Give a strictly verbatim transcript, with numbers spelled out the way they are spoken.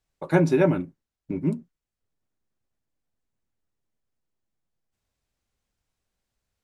Bacán se llaman. Ujú.